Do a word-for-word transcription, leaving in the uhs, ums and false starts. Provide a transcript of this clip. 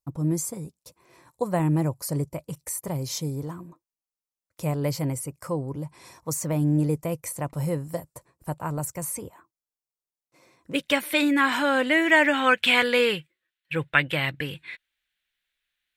på musik och värmer också lite extra i kylan. Kelly känner sig cool och svänger lite extra på huvudet för att alla ska se. Vilka fina hörlurar du har, Kelly, ropar Gabby.